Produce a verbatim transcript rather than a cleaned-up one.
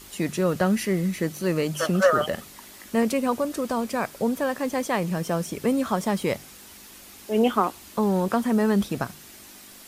许只有当事人是最为清楚的。那这条关注到这儿，我们再来看一下下一条消息。喂，你好，夏雪。喂，你好。嗯，刚才没问题吧？